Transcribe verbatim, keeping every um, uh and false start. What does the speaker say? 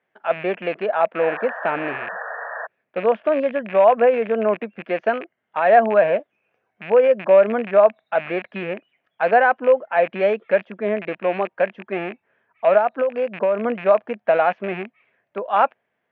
Update लेके आप लोगों के सामने है। तो दोस्तों ये जो जॉब है, ये जो नोटिफिकेशन आया हुआ है वो एक गवर्नमेंट जॉब अपडेट की है। अगर आप लोग आई टी आई कर चुके हैं, डिप्लोमा कर चुके हैं और आप लोग एक गवर्नमेंट जॉब की तलाश में हैं तो आप